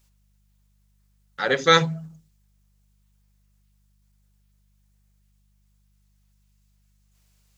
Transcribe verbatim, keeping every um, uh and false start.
عارفها؟